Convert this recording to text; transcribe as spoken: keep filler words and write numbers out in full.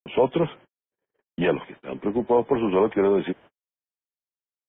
nosotros, y a los que están preocupados por su salud quiero decir